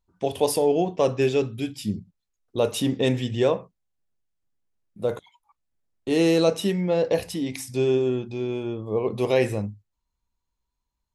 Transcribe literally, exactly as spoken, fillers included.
Pour trois cents euros, tu as déjà deux teams. La team Nvidia, d'accord, et la team R T X de, de, de Ryzen.